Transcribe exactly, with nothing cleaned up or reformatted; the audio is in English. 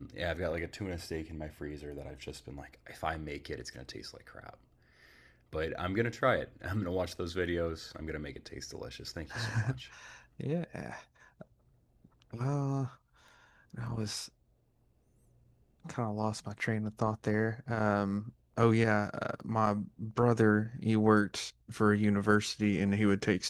Yeah, I've got like a tuna steak in my freezer that I've just been like, if I make it, it's going to taste like crap. But I'm going to try it. I'm going to watch those videos. I'm going to make it taste delicious. Thank you so much. Yeah. Well, I was kind of lost my train of thought there. Um, oh yeah, uh, my brother, he worked for a university and he would take